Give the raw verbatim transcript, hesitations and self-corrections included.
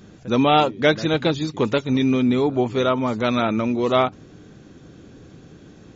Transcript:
zama gaksi na kan su contact ni no ne o bon fera ma gana nangora